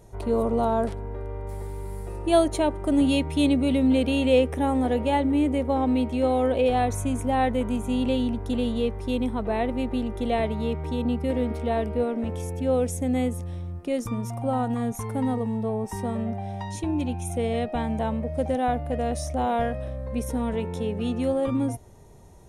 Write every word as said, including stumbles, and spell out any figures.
Bakıyorlar. Yalı Çapkını yepyeni bölümleriyle ekranlara gelmeye devam ediyor. Eğer sizler de diziyle ilgili yepyeni haber ve bilgiler, yepyeni görüntüler görmek istiyorsanız gözünüz kulağınız kanalımda olsun. Şimdilik ise benden bu kadar arkadaşlar. Bir sonraki videolarımızda